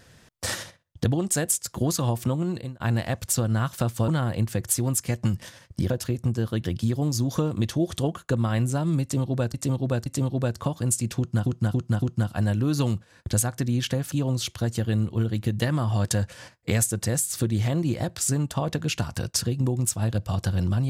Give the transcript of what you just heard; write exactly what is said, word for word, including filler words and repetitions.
Der Bund setzt große Hoffnungen in eine App zur Nachverfolgung von Infektionsketten. Die vertretende Regierung suche mit Hochdruck gemeinsam mit dem Robert, mit dem Robert, mit dem Robert-Koch-Institut nach, nach, nach, nach einer Lösung. Das sagte die Stellvertretungssprecherin Ulrike Demmer heute. Erste Tests für die Handy-App sind heute gestartet. Regenbogen zwei Reporterin Manja